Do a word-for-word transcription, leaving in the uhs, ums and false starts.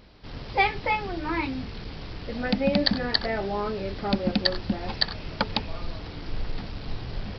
Same thing with mine. If my video's not that long, it probably uploads fast.